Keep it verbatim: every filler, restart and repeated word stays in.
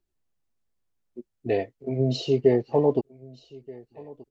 네, 음식의 선호도, 음식의 선호도